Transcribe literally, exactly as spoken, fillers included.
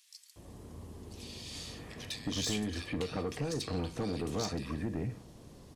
Écoutez, je suis votre avocat et pour l'instant mon devoir est de vous aider.